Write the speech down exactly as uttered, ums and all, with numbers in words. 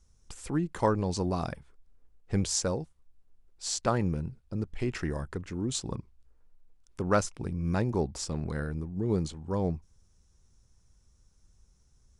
three cardinals alive, himself, Steinman, and the Patriarch of Jerusalem. The rest lay mangled somewhere in the ruins of Rome.